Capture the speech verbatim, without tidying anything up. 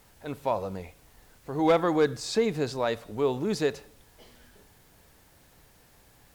and follow me. For whoever would save his life will lose it,